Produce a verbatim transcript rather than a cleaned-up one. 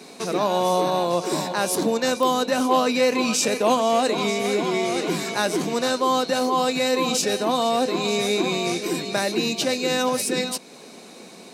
از خانواده های ریشه داری، از خانواده های ریشه داری، ملیکه حسین